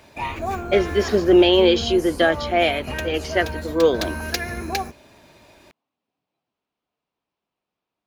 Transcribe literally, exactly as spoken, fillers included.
as this was the main issue the Dutch had. They accepted the ruling.